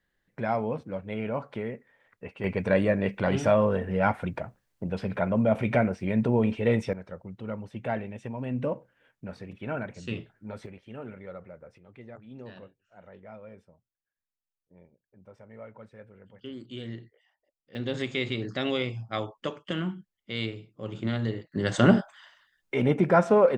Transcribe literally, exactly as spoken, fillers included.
esclavos, los negros, que, es que, que traían Mm, esclavizado desde África. Entonces el candombe africano, si bien tuvo injerencia en nuestra cultura musical en ese momento, no se originó en sí, Argentina, no se originó en el Río de la Plata, sino que ya vino con, claro. arraigado eso. Eh, entonces, amigo, ¿cuál sería tu respuesta? Y, y el, entonces, ¿qué decir? ¿El tango es autóctono, eh, original de, de la zona? En este caso,